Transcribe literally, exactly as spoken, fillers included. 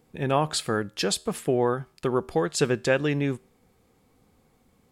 in Oxford just before the reports of a deadly new